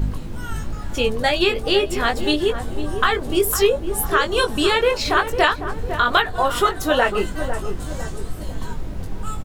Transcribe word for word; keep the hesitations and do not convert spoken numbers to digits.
চেন্নাইয়ের এই ঝাঁঝবিহীন আর বিশ্রী স্থানীয় বিয়ারের স্বাদটা আমার অসহ্য লাগে।